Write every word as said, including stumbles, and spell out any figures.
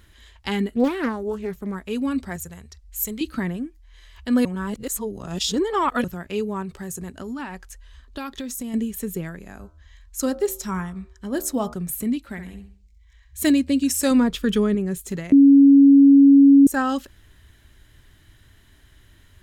And now we'll hear from our A one president, Cindy Krenning, and later on this will wash, and then I'll with our A one president-elect, Doctor Sandy Cesario. So at this time, uh, let's welcome Cindy Krenning. Cindy, thank you so much for joining us today. Self